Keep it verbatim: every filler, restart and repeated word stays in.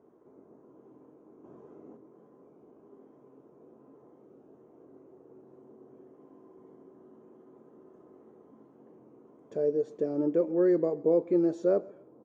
Tie this down, and don't worry about bulking this up.